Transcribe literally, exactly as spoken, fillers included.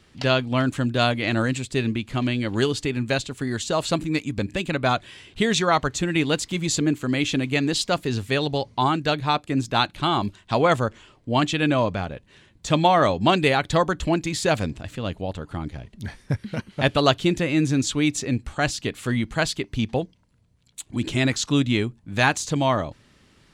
Doug, learn from Doug, and are interested in becoming a real estate investor for yourself, something that you've been thinking about, here's your opportunity. Let's give you some information. Again, this stuff is available on Doug Hopkins dot com. However, want you to know about it. Tomorrow, Monday, October twenty-seventh, I feel like Walter Cronkite, at the La Quinta Inns and Suites in Prescott. For you Prescott people, we can't exclude you. That's tomorrow.